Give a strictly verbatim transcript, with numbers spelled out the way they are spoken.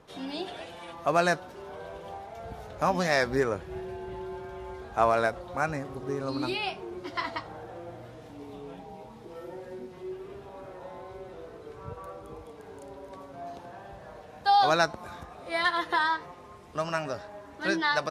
Ini? Apa lihat? Kamu punya F B loh. Awal lihat mana bukti lo menang? Iya. Tuh. Awal lihat. Ya. Lo menang tuh. Terus dapat